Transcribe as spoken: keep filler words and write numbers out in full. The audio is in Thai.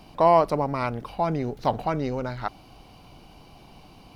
ก็จะประมาณข้อนิ้วสองข้อนิ้วนะครับ